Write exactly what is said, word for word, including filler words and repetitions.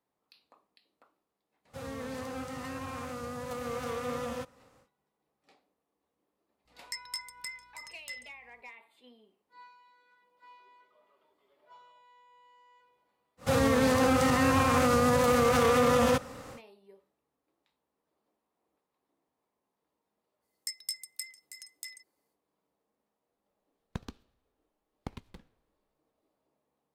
Ok, dai ragazzi. Meglio.